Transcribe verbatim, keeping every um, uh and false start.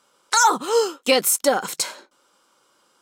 Oh! Get stuffed.